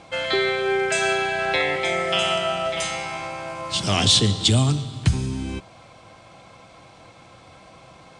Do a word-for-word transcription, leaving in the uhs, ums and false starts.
So I said, John,